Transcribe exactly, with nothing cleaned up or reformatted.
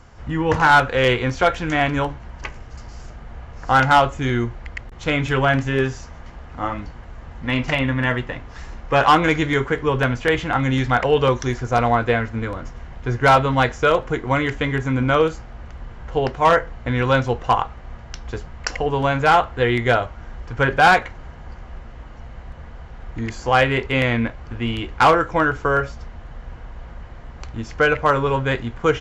you will have a instruction manual on how to change your lenses, um, maintain them and everything. But I'm going to give you a quick little demonstration. I'm going to use my old Oakleys because I don't want to damage the new ones. Just grab them like so, put one of your fingers in the nose, pull apart, and your lens will pop. Just pull the lens out, there you go. To put it back, you slide it in the outer corner first, you spread apart a little bit, you push